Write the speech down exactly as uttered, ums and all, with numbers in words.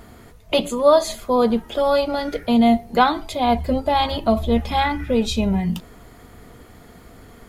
It was for deployment in a gun-attack company of the Tank Regiment.